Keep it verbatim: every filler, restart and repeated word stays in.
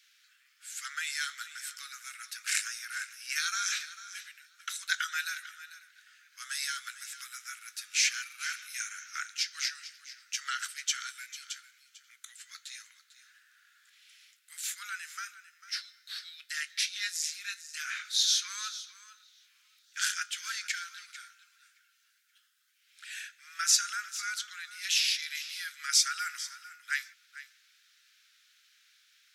فمن يعمل مثقال ذرة خيرا يره، خود عمله رو و من يعمل مثقال ذرة شرا يره. هرچی باشه، چه مخفی چه علنی، چه مکافاتی ها. گفت فلانی من تو کودکی زیر ده سال خطایی کرده بودم. مثلا فرض کنید یه شیرینی مثلا ها